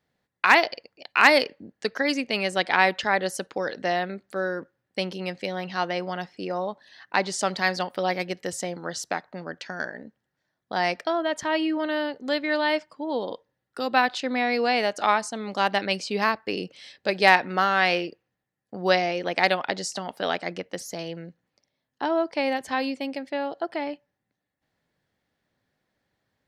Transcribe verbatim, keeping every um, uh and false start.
I I the crazy thing is, like, I try to support them for thinking and feeling how they wanna feel. I just sometimes don't feel like I get the same respect in return. Like, "Oh, that's how you wanna live your life? Cool. Go about your merry way. That's awesome. I'm glad that makes you happy." But yet my way, like, I don't I just don't feel like I get the same, "Oh, okay, that's how you think and feel? Okay."